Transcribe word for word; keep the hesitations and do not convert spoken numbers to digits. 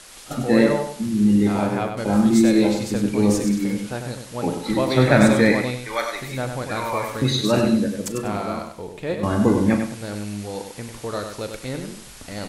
oil. Uh, however, you set H D seven twenty-six frames per second. one twelve eighty by seven twenty, fifty-nine point nine four frames per second. Uh, okay. And then we'll import our clip in and